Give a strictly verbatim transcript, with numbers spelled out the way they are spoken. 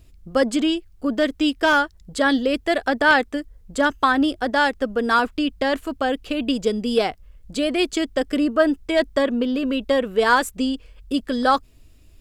बज्जरी, कुदरती घाऽ जां लेतर अधारत जां पानी अधारत बनावटी टर्फ पर खेढी जंदी ऐ, जेह्‌दे च तकरीबन तेअत्तर मिलीमीटर व्यास दी इक लाॅक